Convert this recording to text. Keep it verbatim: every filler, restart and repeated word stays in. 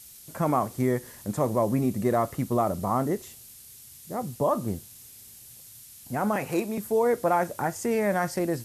come out here and talk about we need to get our people out of bondage. Y'all bugging. Y'all might hate me for it, but I, I sit here and I say this